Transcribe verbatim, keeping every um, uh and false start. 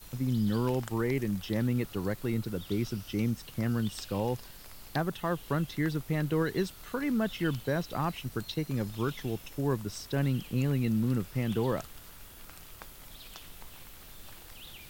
heavy neural braid and jamming it directly into the base of James Cameron's skull, Avatar Frontiers of Pandora is pretty much your best option for taking a virtual tour of the stunning alien moon of Pandora.